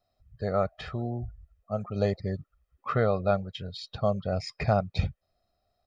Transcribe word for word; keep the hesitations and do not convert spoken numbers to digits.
There are two unrelated Creole languages termed as Cant.